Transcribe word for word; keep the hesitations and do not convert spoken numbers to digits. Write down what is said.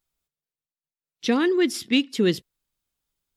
John would speak to his